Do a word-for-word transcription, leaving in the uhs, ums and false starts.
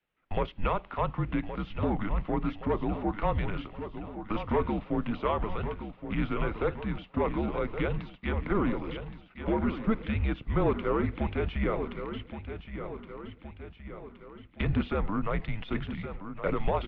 must not contradict the slogan for the struggle for communism. The struggle for disarmament is an effective struggle against imperialism, for restricting its military potentialities. In December nineteen sixty, at a Moscow